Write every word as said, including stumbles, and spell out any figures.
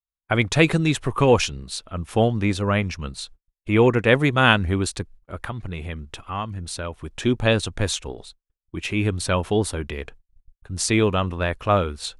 Having taken these precautions and formed these arrangements, he ordered every man who was to accompany him to arm himself with two pairs of pistols, which he himself also did, concealed under their clothes.